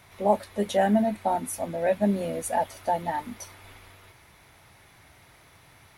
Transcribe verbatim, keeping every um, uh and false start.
blocked the German advance on the river Meuse at Dinant.